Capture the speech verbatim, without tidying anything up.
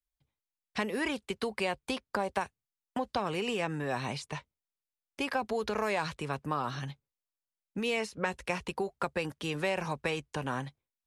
Hän yritti tukea tikkaita, mutta oli liian myöhäistä. Tikapuut rojahtivat maahan. Mies mätkähti kukkapenkkiin verho peittonaan.